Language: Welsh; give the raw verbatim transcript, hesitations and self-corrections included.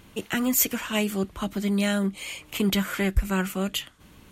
Angen sicrhau fod popeth yn iawn cyn dechrau'r cyfarfod.